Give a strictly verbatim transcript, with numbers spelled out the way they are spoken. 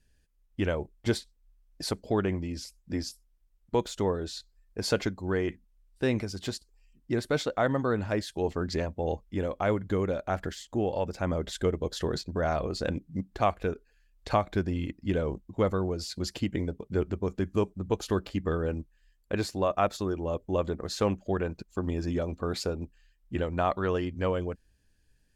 you know, just supporting these these bookstores is such a great thing, because it's just, you know, especially I remember in high school, for example, you know, I would go to after school all the time. I would just go to bookstores and browse and talk to talk to the, you know, whoever was was keeping the the, the book the book the bookstore keeper, and I just lo- absolutely loved loved it. It was so important for me as a young person, you know, not really knowing what